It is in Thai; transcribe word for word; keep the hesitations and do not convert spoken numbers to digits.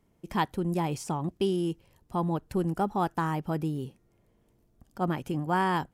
ขาดทุนใหญ่สองปีพอหมดทุนก็พอตายพอดีก็หมายถึงว่า